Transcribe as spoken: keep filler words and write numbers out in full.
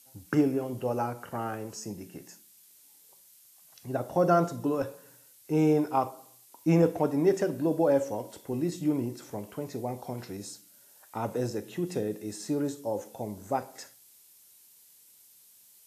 billion dollar crime syndicate. In accordance, in a, in a coordinated global effort, police units from twenty-one countries have executed a series of covert